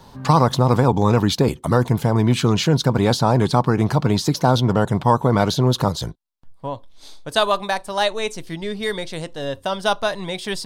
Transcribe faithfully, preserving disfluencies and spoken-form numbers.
Products not available in every state. American Family Mutual Insurance Company, S I and its operating company, six thousand American Parkway, Madison, Wisconsin. Cool. What's up? Welcome back to Lightweights. If you're new here, make sure to hit the thumbs up button. Make sure to